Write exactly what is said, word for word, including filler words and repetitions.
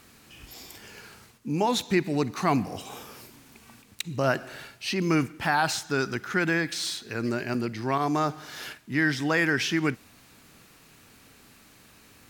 Most people would crumble, but she moved past the, the critics and the, and the drama. Years later, she would